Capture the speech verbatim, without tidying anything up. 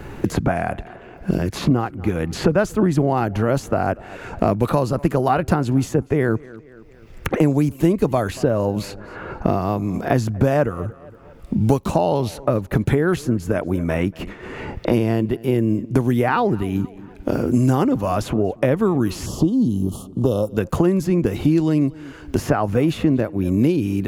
it's bad. Uh, it's not good. So that's the reason why I address that, uh, because I think a lot of times we sit there and we think of ourselves um, as better because of comparisons that we make. And in the reality, uh, none of us will ever receive the, the cleansing, the healing, the salvation that we need